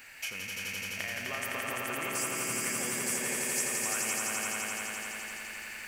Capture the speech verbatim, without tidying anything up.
And last but not least, you can also save some money.